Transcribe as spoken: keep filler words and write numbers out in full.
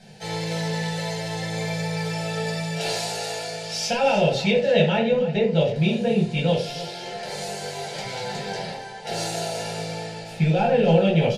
Sábado siete de mayo de dos mil veintidós. Ciudad de Logroño.